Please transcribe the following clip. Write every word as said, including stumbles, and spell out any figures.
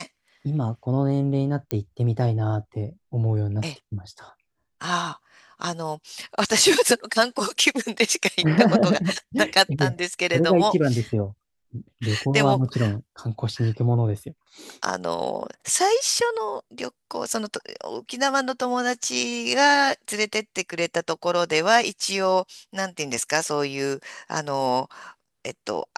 今この年齢になって行ってみたいなって思うようになってえ、きました。ああ、あの、私はその観光気分でしか行ったことがなかっいや、たんですけそれが一れども、番ですよ。旅行はでも、もちろん観光しに行くものですよ。あの、最初の旅行、そのと沖縄の友達が連れてってくれたところでは、一応、なんていうんですか、そういう、あの、えっと、